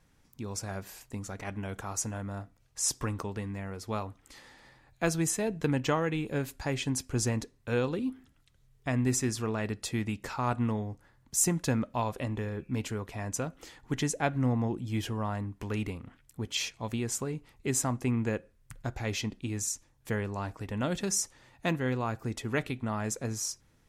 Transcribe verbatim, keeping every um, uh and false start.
You also have things like adenocarcinoma sprinkled in there as well. As we said, the majority of patients present early, and this is related to the cardinal symptom of endometrial cancer, which is abnormal uterine bleeding, which obviously is something that a patient is very likely to notice and very likely to recognize as